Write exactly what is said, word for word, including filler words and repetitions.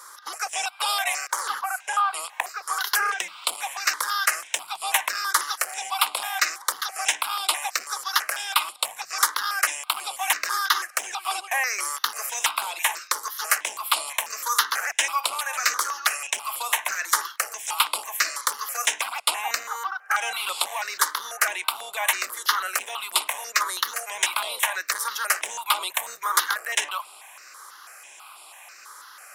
Tryna diss, I'm tryna prove, mommy, cool, mommy, I did it though.